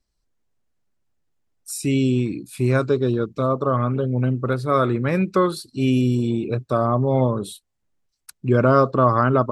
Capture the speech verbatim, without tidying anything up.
Sí, fíjate que yo estaba trabajando en una empresa de alimentos y estábamos, yo era trabajar en la